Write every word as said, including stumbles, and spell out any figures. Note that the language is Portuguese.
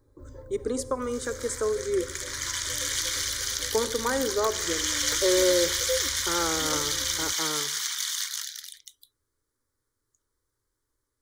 E principalmente a questão de quanto mais óbvia é a, a, a